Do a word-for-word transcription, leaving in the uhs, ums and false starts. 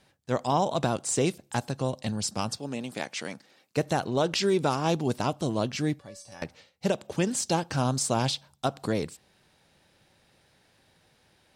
They're all about safe, ethical, and responsible manufacturing. Get that luxury vibe without the luxury price tag. Hit up quince.com slash upgrade.